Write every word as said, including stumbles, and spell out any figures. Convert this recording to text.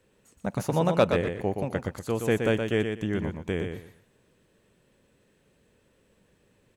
なんかその中でこう今回拡張生態系っていうのって